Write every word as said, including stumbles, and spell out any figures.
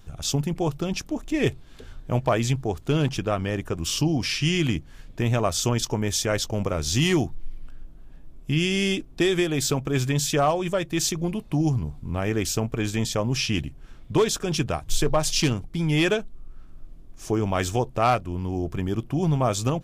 Assunto importante porque é um país importante da América do Sul, o Chile tem relações comerciais com o Brasil e teve eleição presidencial e vai ter segundo turno na eleição presidencial no Chile. Dois candidatos, Sebastián Piñera foi o mais votado no primeiro turno, mas não